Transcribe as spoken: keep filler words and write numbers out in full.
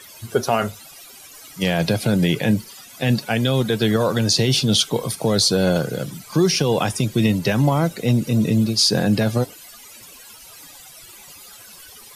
the time. Yeah, definitely. And and I know that your organization is, of course, uh, crucial, I think, within Denmark in, in, in this endeavor.